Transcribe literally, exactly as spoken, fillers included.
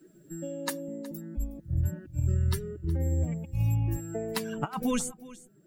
Apus